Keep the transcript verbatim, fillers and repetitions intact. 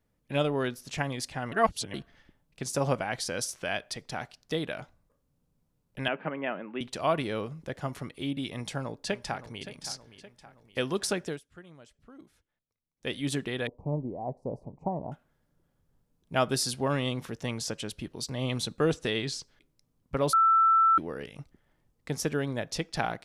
In other words, the Chinese Communist Party can still have access to that TikTok data. And now coming out in leaked audio that come from eighty internal TikTok meetings, it looks like there's pretty much proof that user data can be accessed from China. Now, this is worrying for things such as people's names and birthdays, but also worrying, considering that TikTok